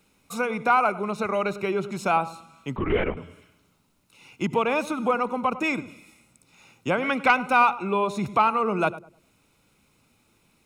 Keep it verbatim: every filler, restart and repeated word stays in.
evitar algunos errores que ellos quizás incurrieron. Y por eso es bueno compartir. Y a mí me encantan los hispanos, los latinos.